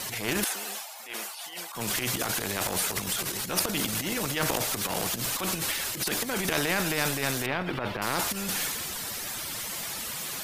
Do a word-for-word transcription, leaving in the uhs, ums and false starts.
helfen, dem Team konkret die aktuelle Herausforderung zu lösen. Das war die Idee und die haben wir auch gebaut. Und wir konnten sozusagen immer wieder lernen, lernen, lernen, lernen über Daten,